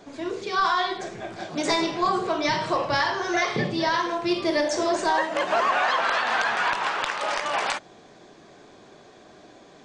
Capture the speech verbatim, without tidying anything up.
Fünf Jahre alt. Wir sind die Buben von Jakob Baumer. Möchten die auch noch bitte dazu sagen?